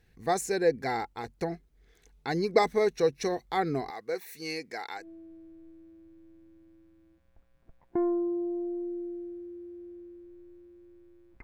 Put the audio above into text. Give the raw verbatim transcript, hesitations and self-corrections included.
va se ɖe ga atɔ̃. Anyigba ƒe tsɔtsɔ anɔ abe fiẽ ga atɔ̃.